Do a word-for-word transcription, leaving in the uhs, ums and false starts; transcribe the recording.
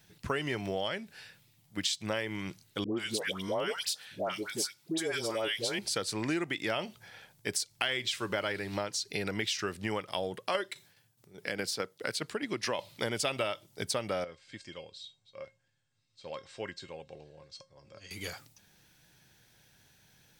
premium wine, which name alludes at the moment. Uh, it's twenty eighteen, so it's a little bit young. It's aged for about eighteen months in a mixture of new and old oak, and it's a it's a pretty good drop, and it's under it's under fifty dollars. So, so like a forty-two dollar bottle of wine or something like that. There you go.